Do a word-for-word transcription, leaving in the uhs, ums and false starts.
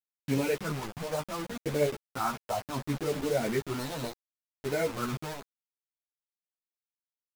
সীমারেখার মধ্যে রাখা হচ্ছে, সেটা তার কাছে অতিক্রম করে আগে চলে গেলে সেটা মানুষের